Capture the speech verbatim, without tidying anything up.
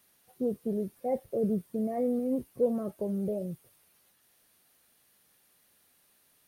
Utilitzat originalment com a convent.